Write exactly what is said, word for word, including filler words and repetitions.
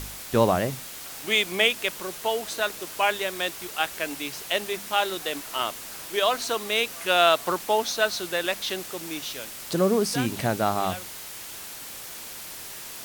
ပြောပါတယ် We make a proposal to Parliament to act on this and we follow them up. We also make uh, proposals to the Election Commission. ကျွန်တော်တို့အစီရင်ခံစာဟာ